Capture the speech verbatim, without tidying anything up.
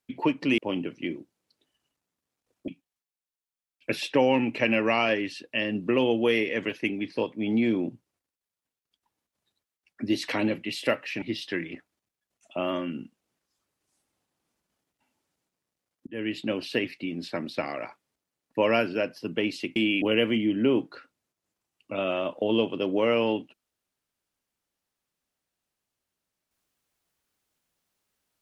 quickly point of view. A storm can arise and blow away everything we thought we knew. This kind of destruction history. Um, there is no safety in samsara. For us, that's the basic. Wherever you look, uh, all over the world,